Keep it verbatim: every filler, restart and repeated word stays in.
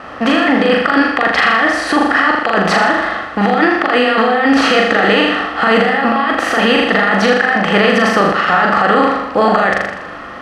new Deccan पठार सुक्खा पतझर वन पर्यावरण क्षेत्रले हैदराबाद सहित राज्यका धेरैजसो भागहरू ओगट